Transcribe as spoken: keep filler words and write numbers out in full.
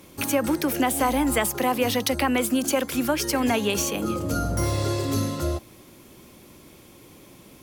Akcja butów na Sarenza sprawia, że czekamy z niecierpliwością na jesień.